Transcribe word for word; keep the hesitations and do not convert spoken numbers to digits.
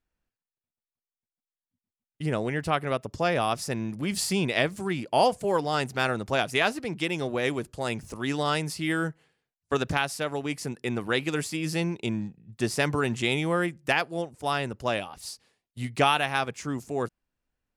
you know, when you're talking about the playoffs, and we've seen every, all four lines matter in the playoffs. He hasn't been getting away with playing three lines here for the past several weeks in, in the regular season in December and January. That won't fly in the playoffs. You got to have a true fourth.